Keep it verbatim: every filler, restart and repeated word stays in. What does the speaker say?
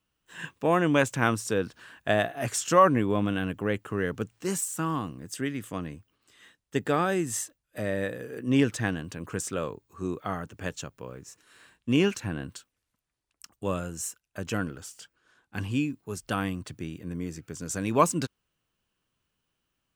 Born in West Hampstead, uh, extraordinary woman and a great career. But this song, it's really funny. The guys, uh, Neil Tennant and Chris Lowe, who are the Pet Shop Boys. Neil Tennant was a journalist and he was dying to be in the music business, and he wasn't